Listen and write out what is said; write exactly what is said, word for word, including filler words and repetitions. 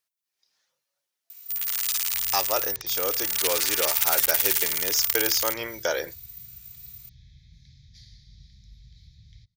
اول انتشارات گازی را هر دهه به نصف برسانیم. در